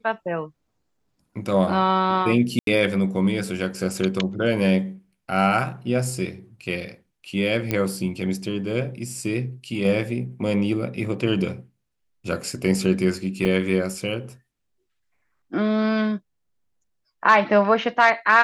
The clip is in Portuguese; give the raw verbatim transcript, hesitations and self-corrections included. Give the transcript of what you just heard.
papel. Então, ó, Ah, tem Kiev no começo, já que você acertou a Ucrânia, é A e a C, que é Kiev, Helsinki, Amsterdã, e C, Kiev, Manila e Roterdã. Já que você tem certeza que Kiev é a certa. hum, ah, então eu vou chutar